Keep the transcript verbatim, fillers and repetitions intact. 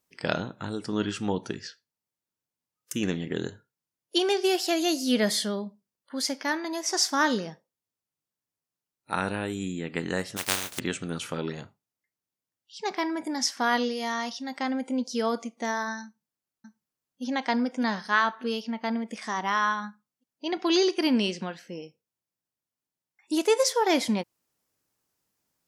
αλλά τον ορισμό της. Τι είναι μια αγκαλιά? Είναι δύο χέρια γύρω σου που σε κάνουν να νιώθεις ασφάλεια. Άρα η αγκαλιά έχει να κάνει κυρίως με την ασφάλεια. Έχει να κάνει με την ασφάλεια, έχει να κάνει με την οικειότητα, έχει να κάνει με την αγάπη, έχει να κάνει με τη χαρά. Είναι πολύ ειλικρινής μορφή. Γιατί δεν σου αρέσουν οι αγκαλιές?